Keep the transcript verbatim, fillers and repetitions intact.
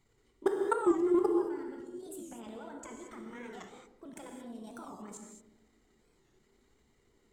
เมื่อประมาณวันที่ยี่สิบแปดหรือว่าวันจันทร์ที่ผ่านมาเนี่ยคุณกะละแมเนี่ยก็ออกมา